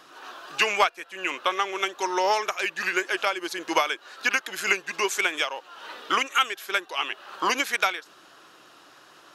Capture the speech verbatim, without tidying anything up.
jum wàcce ci ñun te nangu nañ ko lool ndax ay julli lañ ay taalibe Sëñ Tuubaa lañ ci dëkk bi fi lañ juddoo fi lañ yaroo luñ amit fi lañ ko amee lu ñu fi dalit